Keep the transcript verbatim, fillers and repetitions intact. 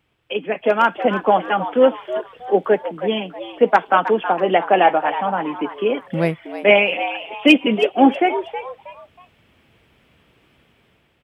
Exactement, puis ça nous concerne tous au quotidien. Tu sais, par tantôt, je parlais de la collaboration dans les équipes. Oui. Ben, tu sais, on sait